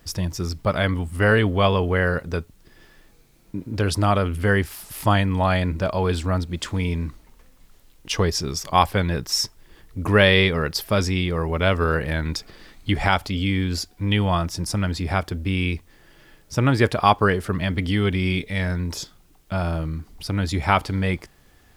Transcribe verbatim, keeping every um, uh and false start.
stances, but I'm very well aware that there's not a very fine line that always runs between choices. Often it's gray or it's fuzzy or whatever, and you have to use nuance, and sometimes you have to be, sometimes you have to operate from ambiguity, and um, sometimes you have to make